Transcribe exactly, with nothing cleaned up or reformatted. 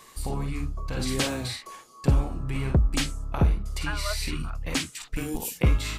for you, that's yeah. facts. Don't be a B I T C H, people H